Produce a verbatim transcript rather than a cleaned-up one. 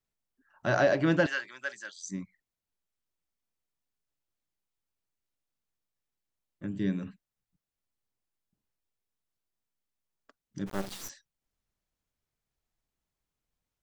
Hay, hay- hay que mentalizar, hay que mentalizar, sí, entiendo. De parches.